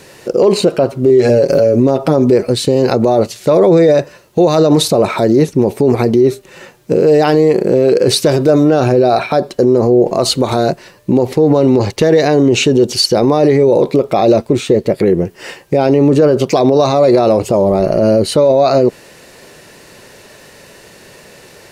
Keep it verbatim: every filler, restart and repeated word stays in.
ألصقت بما قام به الحسين عبارة الثورة، وهي هو هذا مصطلح حديث، مفهوم حديث، يعني استخدمناه إلى حد أنه أصبح مفهوما مهترئا من شدة استعماله، وأطلق على كل شيء تقريبا. يعني مجرد تطلع مظاهرة قالوا ثورة، سواء